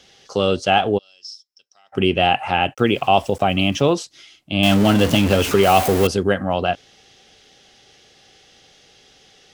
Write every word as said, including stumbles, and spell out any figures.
closed, that was the property that had pretty awful financials. And one of the things that was pretty awful was the rent roll that